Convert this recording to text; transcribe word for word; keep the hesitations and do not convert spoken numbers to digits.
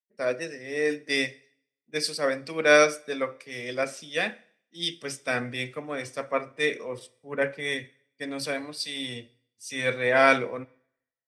detalle de él, de de sus aventuras, de lo que él hacía y, pues, también como de esta parte oscura que que no sabemos si si es real o no.